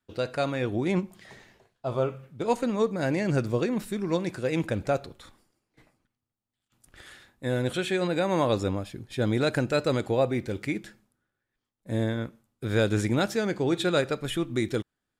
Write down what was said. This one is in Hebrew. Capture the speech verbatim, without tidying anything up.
אותה כמה אירועים, אבל באופן מאוד מעניין, הדברים אפילו לא נקראים קנטטות. אני חושב שיונה גם אמר על זה משהו, שהמילה קנטטה מקורה באיטלקית, והדזיגנציה המקורית שלה הייתה פשוט באיטלקית.